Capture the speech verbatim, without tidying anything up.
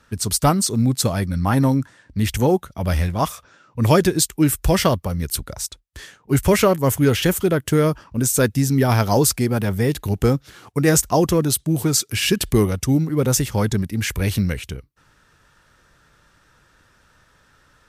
Mit Substanz und Mut zur eigenen Meinung, nicht Vogue, aber hellwach. Und heute ist Ulf Poschardt bei mir zu Gast. Ulf Poschardt war früher Chefredakteur und ist seit diesem Jahr Herausgeber der Weltgruppe. Und er ist Autor des Buches Shitbürgertum, über das ich heute mit ihm sprechen möchte.